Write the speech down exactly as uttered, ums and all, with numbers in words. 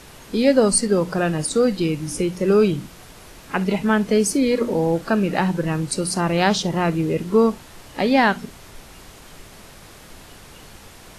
iyadoo sidoo kalena soo jeedisay talooyin. Cabdiraxmaan Taysiir oo ka mid ah barnaamij soo saarayaasha Radio Ergo ayaa